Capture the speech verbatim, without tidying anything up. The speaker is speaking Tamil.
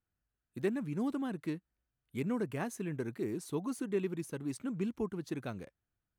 இதென்ன வினோதமா இருக்கு! என்னோட கேஸ் சிலிண்டருக்கு சொகுசு டெலிவரி சர்வீஸ்னு பில் போட்டு வச்சிருக்காங்க.